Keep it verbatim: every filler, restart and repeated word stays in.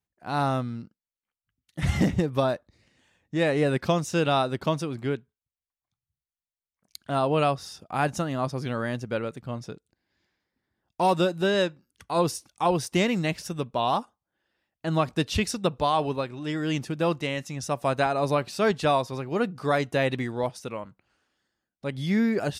Um, but yeah, yeah, the concert, uh, the concert was good. Uh, what else? I had something else I was going to rant about about the concert. Oh, the the I was I was standing next to the bar, and like the chicks at the bar were like really into it. They were dancing and stuff like that. I was like so jealous. I was like, what a great day to be rostered on. Like you are